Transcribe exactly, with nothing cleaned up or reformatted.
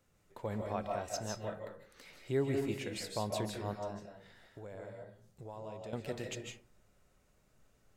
Coin Podcast Network. Here we feature sponsored content where, while I don't get to...